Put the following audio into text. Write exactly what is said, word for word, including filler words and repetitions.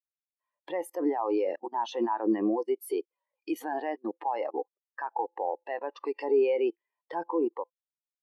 Predstavljao je u našoj narodnoj muzici izvanrednu pojavu, kako po pevačkoj karijeri, tako i po